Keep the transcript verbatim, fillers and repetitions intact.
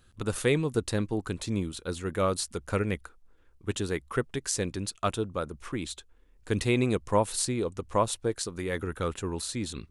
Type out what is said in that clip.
But the fame of the temple continues as regards the Karanik, which is a cryptic sentence uttered by the priest, containing a prophecy of the prospects of the agricultural season.